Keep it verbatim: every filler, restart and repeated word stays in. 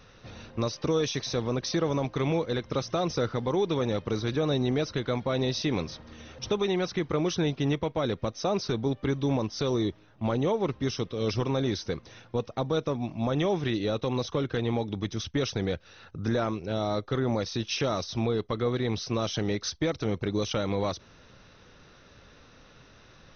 На строящихся в аннексированном Крыму электростанциях оборудование, произведенное немецкой компанией Siemens. Чтобы немецкие промышленники не попали под санкции, был придуман целый маневр, пишут журналисты. Вот об этом маневре и о том, насколько они могут быть успешными для э, Крыма сейчас, мы поговорим с нашими экспертами, приглашаем и вас.